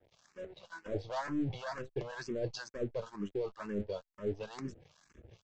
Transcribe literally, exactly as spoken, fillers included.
Es van enviar les primeres imatges d'alta resolució del planeta, els anells